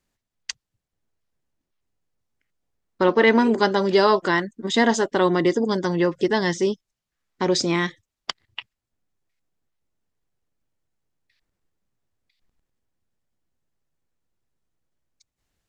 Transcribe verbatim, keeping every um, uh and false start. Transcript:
Walaupun emang bukan tanggung jawab kan. Maksudnya rasa trauma dia itu bukan tanggung jawab kita nggak sih? Harusnya.